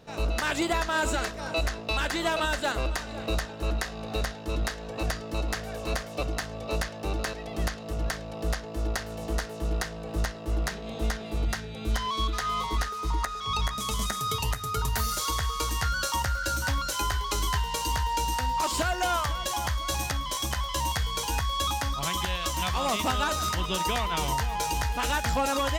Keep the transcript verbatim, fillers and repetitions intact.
Majid Amazon, Majid Amazon. فقط بزرگان ها، فقط خانواده